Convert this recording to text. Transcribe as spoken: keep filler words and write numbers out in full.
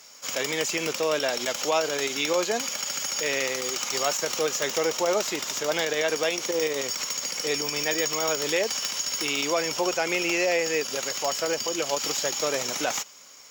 termine siendo toda la, la cuadra de Irigoyen, eh, que va a ser todo el sector de juegos, y se van a agregar veinte eh, luminarias nuevas de L E D. Y bueno, un poco también la idea es de, de reforzar después los otros sectores en la plaza.